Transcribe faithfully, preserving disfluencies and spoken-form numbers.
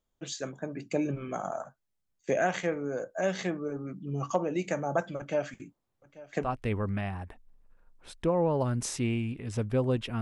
لما كان بيتكلم مع في اخر اخر مقابله ليه كان مع بات مكافي. Thought they were mad. Storwell on Sea is a village on